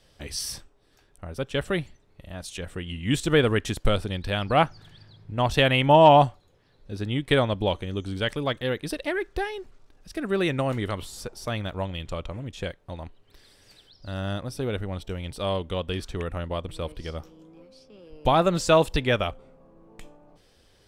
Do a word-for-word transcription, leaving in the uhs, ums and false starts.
Nice. Alright, is that Jeffrey? Yeah, it's Jeffrey. You used to be the richest person in town, bruh. Not anymore. There's a new kid on the block, and he looks exactly like Eric. Is it Eric Dane? It's going to really annoy me if I'm saying that wrong the entire time. Let me check. Hold on. Uh, let's see what everyone's doing. In oh, God, these two are at home by themselves together. By themselves together.